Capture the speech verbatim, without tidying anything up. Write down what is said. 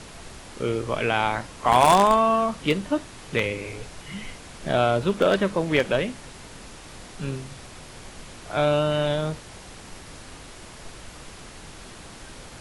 ừ, gọi là có kiến thức để uh, giúp đỡ cho công việc đấy. ừ. uh,